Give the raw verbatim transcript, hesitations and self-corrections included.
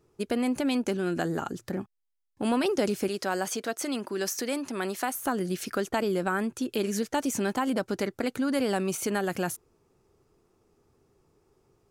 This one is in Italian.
dipendentemente l'uno dall'altro. Un momento è riferito alla situazione in cui lo studente manifesta le difficoltà rilevanti e i risultati sono tali da poter precludere l'ammissione alla classe.